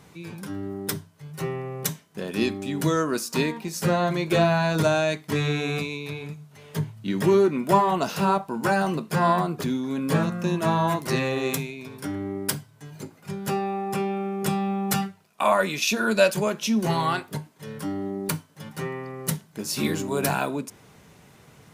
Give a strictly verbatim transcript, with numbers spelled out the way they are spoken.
that if you were a sticky, slimy guy like me, you wouldn't want to hop around the pond doing nothing all day. Are you sure that's what you want? 'Cause here's what I would